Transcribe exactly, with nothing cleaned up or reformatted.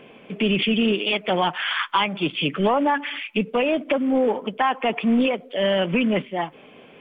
периферии этого антициклона. И поэтому, так как нет э, выноса